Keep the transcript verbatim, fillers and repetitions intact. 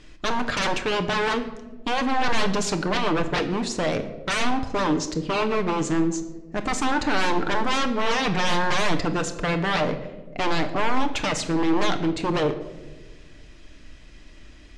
On the contrary, Barry, even when I disagree with what you say, I am pleased to hear your reasons. At the same time, I'm glad we are drawing nigh to this poor boy, and I only trust we may not be too late.